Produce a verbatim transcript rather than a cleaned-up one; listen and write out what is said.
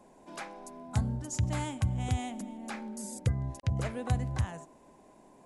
Understand, everybody has